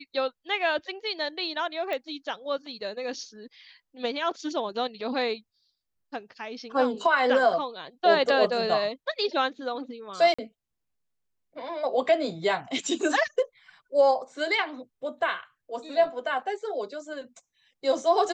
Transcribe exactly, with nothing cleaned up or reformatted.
有那个经济能力，然后你又可以自己掌握自己的那个食，你每天要吃什么之后，你就会很开心，很快乐，掌控感。对对对对。那你喜欢吃东西吗？所以，嗯，我跟你一样、欸，其实我食量不大，我食量不大，嗯、但是我就是有时候就